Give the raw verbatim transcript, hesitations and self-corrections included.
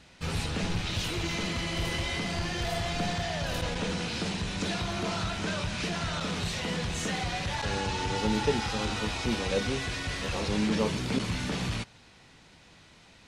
Renétel il fait un grand coup dans la deux, dans un zone de leur du coup.